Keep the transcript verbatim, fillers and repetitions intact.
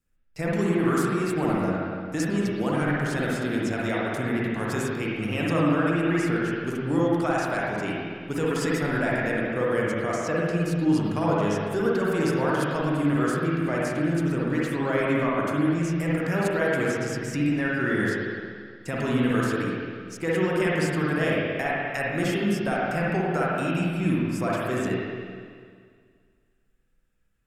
Temple University is one of them. This means one hundred percent of students have the opportunity to participate in hands-on learning and research with world-class faculty. With over six hundred academic programs across seventeen schools and colleges, Philadelphia's largest public university provides students with a rich variety of opportunities and propels graduates to succeed in their careers. Temple University. Schedule a campus tour today at admissions dot temple dot e d u slash visit.